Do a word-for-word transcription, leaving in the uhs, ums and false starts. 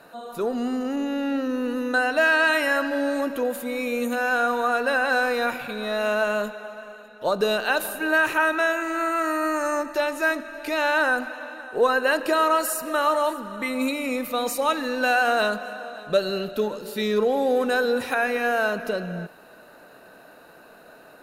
ثم لا يموت فيها ولا يحيا قد أفلح من تزكى وذكر اسم ربه فصلى بل تؤثرون الحياة الدنيا